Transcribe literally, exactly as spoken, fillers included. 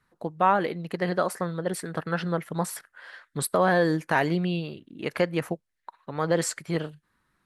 قبعة، لأن كده كده أصلا المدارس الانترناشونال في مصر مستواها التعليمي يكاد يفوق مدارس كتير